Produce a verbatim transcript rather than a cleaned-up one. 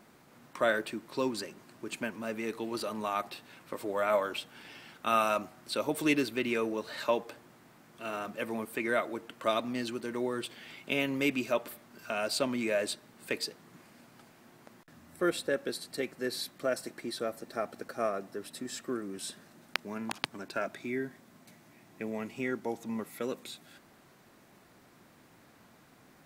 prior to closing, which meant my vehicle was unlocked for four hours. Um, so hopefully this video will help um, everyone figure out what the problem is with their doors, and maybe help uh, some of you guys fix it. First step is to take this plastic piece off the top of the cog. There's two screws, one on the top here and one here. Both of them are Phillips.